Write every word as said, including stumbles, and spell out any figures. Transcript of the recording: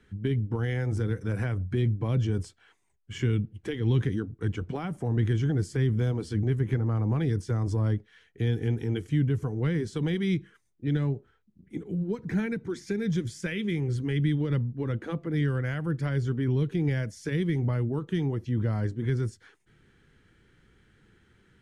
big brands that are, that have big budgets should take a look at your at your platform, because you're going to save them a significant amount of money, it sounds like, in in, in a few different ways. So maybe, you know, you know, what kind of percentage of savings maybe would a would a company or an advertiser be looking at saving by working with you guys? Because it's